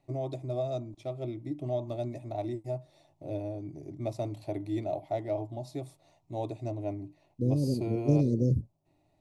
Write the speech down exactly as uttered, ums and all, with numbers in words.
ونقعد احنا بقى نشغل البيت ونقعد نغني احنا عليها. آه، مثلا خارجين او حاجة او في مصيف، نقعد احنا نغني. ده ده بس ده آه، ده